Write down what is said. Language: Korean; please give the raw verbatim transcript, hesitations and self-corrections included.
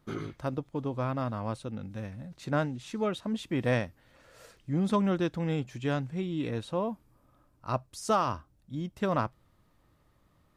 단독 보도가 하나 나왔었는데 지난 시월 삼십일에 윤석열 대통령이 주재한 회의에서 압사, 이태원